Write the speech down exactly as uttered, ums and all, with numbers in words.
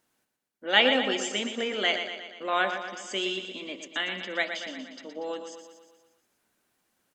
Later we simply let life proceed in its own direction towards